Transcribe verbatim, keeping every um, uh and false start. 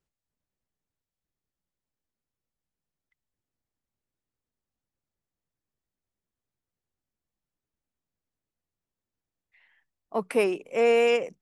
Ok, eh,